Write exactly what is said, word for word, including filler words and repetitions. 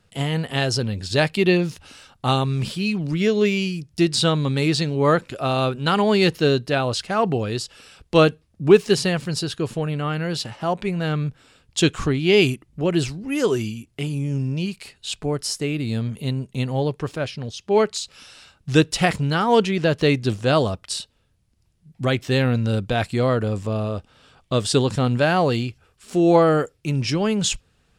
and as an executive. Um, he really did some amazing work, uh, not only at the Dallas Cowboys, but with the San Francisco forty-niners, helping them to create what is really a unique sports stadium in, in all of professional sports. The technology that they developed right there in the backyard of uh, of Silicon Valley for enjoying